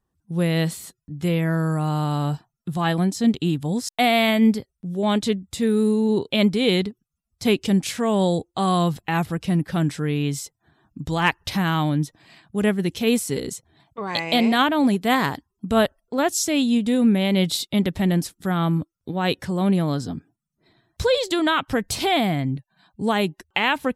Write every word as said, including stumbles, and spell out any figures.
with their uh, violence and evils and wanted to, and did, take control of African countries, black towns, whatever the case is. Right. And not only that, but let's say you do manage independence from white colonialism. Please do not pretend like Africa